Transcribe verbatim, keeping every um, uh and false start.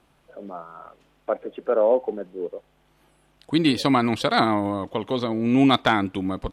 ma parteciperò come azzurro. Quindi insomma non sarà qualcosa un una tantum,